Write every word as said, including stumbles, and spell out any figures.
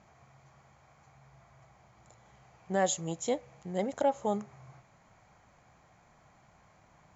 нажмите на микрофон